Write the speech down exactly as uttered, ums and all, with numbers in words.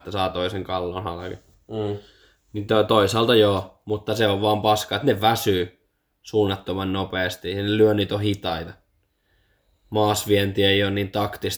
että saa toisen kallon halki. Mm. Niin toisaalta joo, mutta se on vaan paskaa, että ne väsyy suunnattoman nopeasti ja ne lyönnit on hitaita. Maasvienti ei ole niin taktista